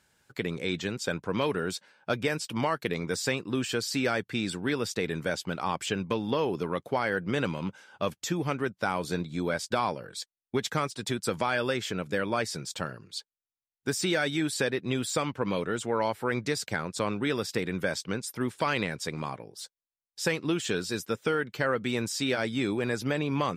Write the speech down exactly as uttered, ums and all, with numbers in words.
marketing agents and promoters against marketing the Saint Lucia C I P's real estate investment option below the required minimum of two hundred thousand U S dollars, which constitutes a violation of their license terms. The C I U said it knew some promoters were offering discounts on real estate investments through financing models. Saint Lucia's is the third Caribbean C I U in as many months.